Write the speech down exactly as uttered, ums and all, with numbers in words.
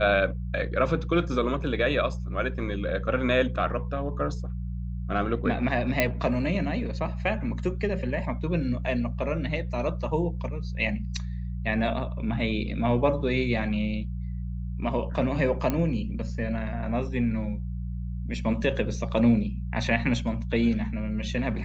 آه، رفضت كل التظلمات اللي جايه اصلا، وقالت ان القرار النهائي بتاع الرابطه هو القرار الصح. انا اعمل لكم ما ايه؟ ما ما هي قانونيا ايوه صح فعلا مكتوب كده في اللائحه، مكتوب انه ان القرار النهائي بتاع الرابطه هو القرار يعني يعني ما هي ما هو برضه ايه يعني ما هو قانون هو قانوني، بس انا انا قصدي انه مش منطقي بس قانوني، عشان احنا مش منطقيين، احنا ماشيينها